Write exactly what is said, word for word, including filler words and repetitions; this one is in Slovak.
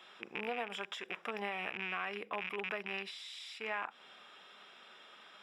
neviem, že či úplne najobľúbenejšia